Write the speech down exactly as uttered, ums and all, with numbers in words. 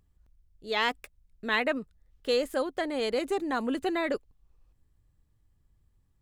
యాక్. Madam, Keshav తన eraser నములుతున్నాడు.